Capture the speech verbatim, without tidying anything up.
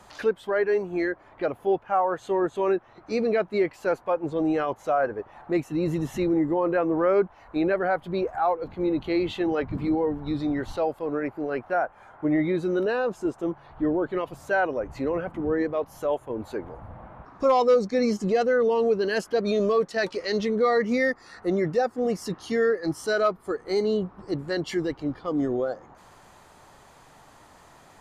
clips right in here. Got a full power source on it. Even got the access buttons on the outside of it. Makes it easy to see when you're going down the road. You never have to be out of communication like if you were using your cell phone or anything like that. When you're using the nav system, you're working off of satellites. You don't have to worry about cell phone signal. Put all those goodies together along with an S W Motec engine guard here, and you're definitely secure and set up for any adventure that can come your way.